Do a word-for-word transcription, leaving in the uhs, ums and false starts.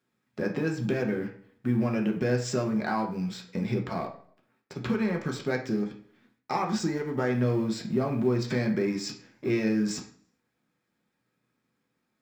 that this better be one of the best-selling albums in hip-hop. To put it in perspective, obviously everybody knows YoungBoy's fan base is